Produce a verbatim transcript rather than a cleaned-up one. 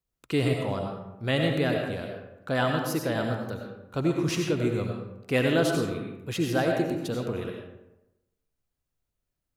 K है कौन, मैंने प्यार किया, कयामत से कयामत तक, कभी खुशी कभी गम, केरला स्टोरी अशीं जायतीं पिक्चरां पळयल्यांत.